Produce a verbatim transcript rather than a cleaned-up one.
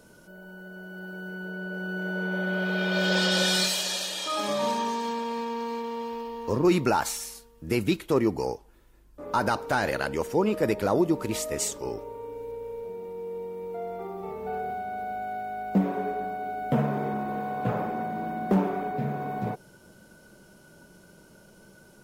Ruy Blas, de Victor Hugo. Adaptare radiofonică de Claudiu Cristescu.